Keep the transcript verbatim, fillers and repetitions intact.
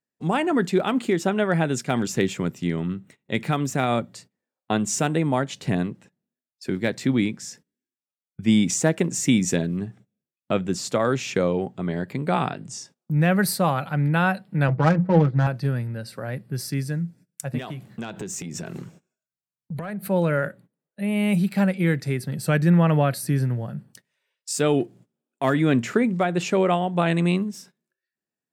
My number two, I'm curious. I've never had this conversation with you. It comes out on Sunday, March tenth. So we've got two weeks. The second season of the Starz show, American Gods. Never saw it. I'm not. Now, Brian Fuller's not doing this, right? This season? I think no, he, not this season. Brian Fuller, eh, he kind of irritates me. So I didn't want to watch season one. So are you intrigued by the show at all by any means?